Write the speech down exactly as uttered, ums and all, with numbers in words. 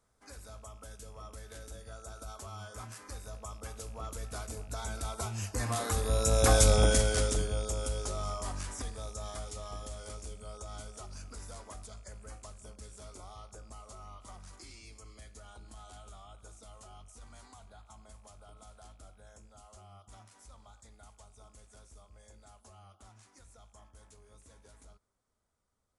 Some in a rock, yes, I'm